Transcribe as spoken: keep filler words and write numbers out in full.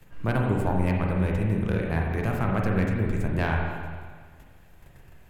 ไม่ต้องดูฟ้องแย้งของจำเลยที่หนึ่งเลยนะหรือถ้าฟังว่าจำเลยที่หนึ่งผิดสัญญา